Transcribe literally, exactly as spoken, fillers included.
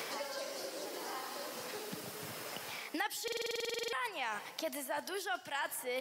Na przykład, kiedy za dużo pracy